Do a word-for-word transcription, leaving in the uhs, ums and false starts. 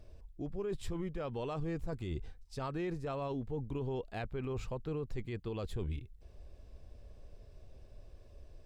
উপরের ছবিটা বলা হয়ে থাকে চাঁদের যাওয়া উপগ্রহ অ্যাপোলো সতেরো থেকে তোলা ছবি।